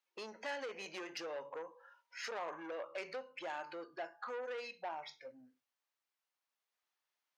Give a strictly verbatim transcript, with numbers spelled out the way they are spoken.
In tale videogioco Frollo è doppiato da Corey Burton.